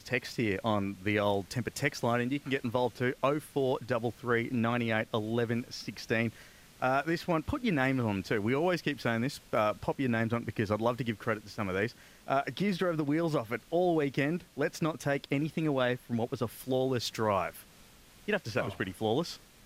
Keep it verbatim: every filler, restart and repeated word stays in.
text here on the old Tempur text line, and you can get involved too. oh four three three, nine eight, eleven, sixteen. Uh, this one, put your names on them too. We always keep saying this, uh, pop your names on it, because I'd love to give credit to some of these. Uh, Giz drove the wheels off it all weekend. Let's not take anything away from what was a flawless drive. You'd have to say oh. it was pretty flawless.